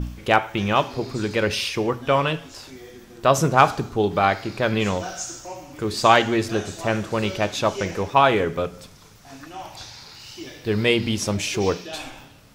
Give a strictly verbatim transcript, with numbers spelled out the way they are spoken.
gapping up, hopefully get a short on it. Doesn't have to pull back, it can, you know, go sideways, let the ten twenty catch up and go higher, but there may be some short